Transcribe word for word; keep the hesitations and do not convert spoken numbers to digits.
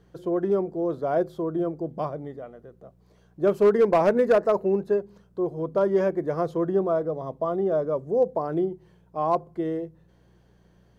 Sodium को, ज़ायद sodium को बाहर नहीं जाने देता। जब सोडियम बाहर नहीं जाता खून से तो होता यह है कि जहाँ सोडियम आएगा वहाँ पानी आएगा, वो पानी आपके